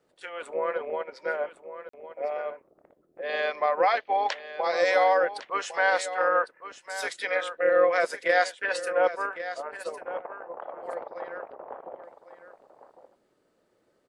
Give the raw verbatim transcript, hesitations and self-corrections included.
Two is one and one is nine. Um, and my rifle, my A R, it's a Bushmaster, sixteen inch barrel, has a gas piston upper. Uh, so